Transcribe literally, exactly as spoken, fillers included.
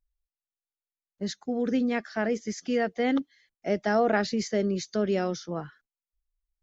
Eskuburdinak jarri zizkidaten eta hor hasi zen historia osoa.